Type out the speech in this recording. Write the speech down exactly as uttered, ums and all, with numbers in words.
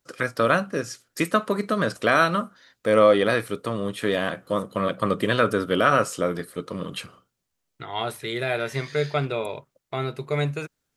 restaurantes, sí está un poquito mezclada, ¿no? Pero yo las disfruto mucho ya, con- con la- cuando tienes las desveladas, las disfruto mucho. No, sí, la verdad, siempre cuando, cuando tú comentas